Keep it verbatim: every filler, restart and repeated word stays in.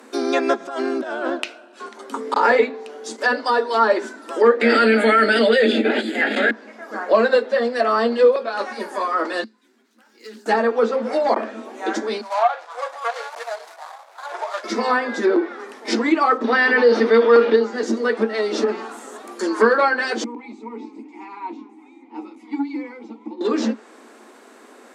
in the thunder. I spent my life working on environmental issues. One of the things that I knew about the environment is that it was a war between large corporations who are trying to treat our planet as if it were a business in liquidation, convert our natural resources to cash, have a few years of pollution